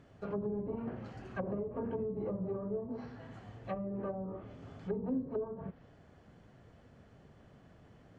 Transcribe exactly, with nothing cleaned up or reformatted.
Opportunity, I'm thankful to you, the M D audience, and uh, with this note,